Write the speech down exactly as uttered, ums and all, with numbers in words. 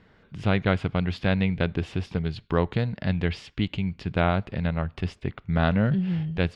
zeitgeist of understanding that the system is broken, and they're speaking to that in an artistic manner mm-hmm. that's